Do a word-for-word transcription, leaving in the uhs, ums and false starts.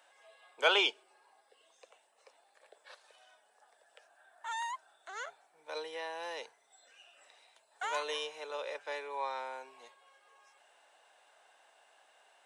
Gali. Valley ơi. Valley, hello everyone.